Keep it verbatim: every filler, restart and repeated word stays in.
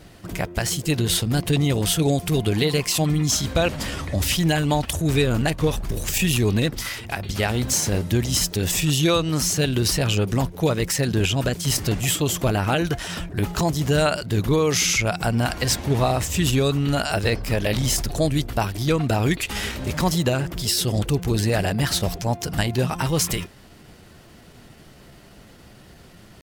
Capacité de se maintenir au second tour de l'élection municipale, ont finalement trouvé un accord pour fusionner. À Biarritz, deux listes fusionnent, celle de Serge Blanco avec celle de Jean-Baptiste Dussault-Laralde. Le candidat de gauche, Anna Escoura, fusionne avec la liste conduite par Guillaume Baruch, des candidats qui seront opposés à la maire sortante Maider Arosté.